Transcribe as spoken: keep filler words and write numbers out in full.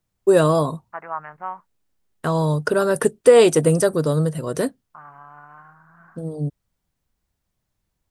뭐야. 발효하면서? 어, 그러면 그때 이제 냉장고에 넣어놓으면 되거든? 아, 음.